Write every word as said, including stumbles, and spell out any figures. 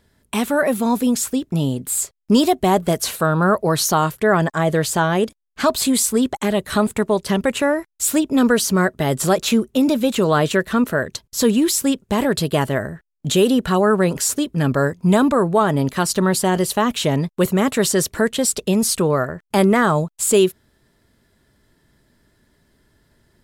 Ever-evolving sleep needs. Need a bed that's firmer or softer on either side? Helps you sleep at a comfortable temperature? Sleep Number Smart Beds let you individualize your comfort, so you sleep better together. J D Power ranks Sleep Number number one in customer satisfaction with mattresses purchased in-store. And now, save